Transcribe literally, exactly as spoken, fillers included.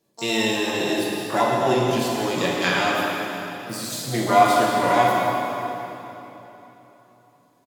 is probably just going to have, he's just going to be rostered more often.